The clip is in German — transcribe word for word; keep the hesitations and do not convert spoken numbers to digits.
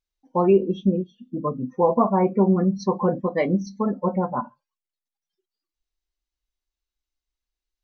freue ich mich über die Vorbereitungen zur Konferenz von Ottawa.